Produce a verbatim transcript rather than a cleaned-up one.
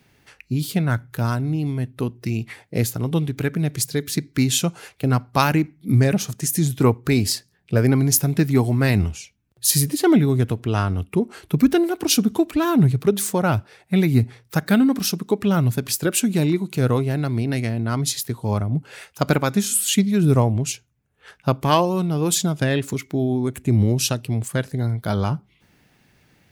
είχε να κάνει με το ότι αισθανόταν ότι πρέπει να επιστρέψει πίσω και να πάρει μέρος αυτής της ντροπής, δηλαδή να μην αισθάνεται διωγμένος. Συζητήσαμε λίγο για το πλάνο του, το οποίο ήταν ένα προσωπικό πλάνο για πρώτη φορά. Έλεγε, θα κάνω ένα προσωπικό πλάνο, θα επιστρέψω για λίγο καιρό, για ένα μήνα, για ενάμιση στη χώρα μου, θα περπατήσω στους ίδιους δρόμους, θα πάω να δω συναδέλφους που εκτιμούσα και μου φέρθηκαν καλά